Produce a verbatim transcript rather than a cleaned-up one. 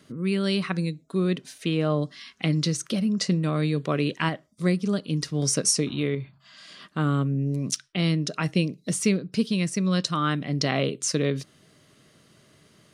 really having a good feel and just getting to know your body at regular intervals that suit you. Um, and I think a sim- picking a similar time and date sort of